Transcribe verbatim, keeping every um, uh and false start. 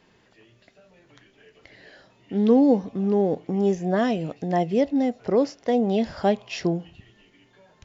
ну ну не знаю наверное просто не хочу